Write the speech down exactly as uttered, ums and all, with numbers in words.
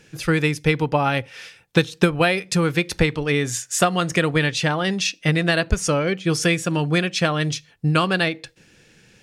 through these people by the the way to evict people is someone's going to win a challenge, and in that episode, you'll see someone win a challenge, nominate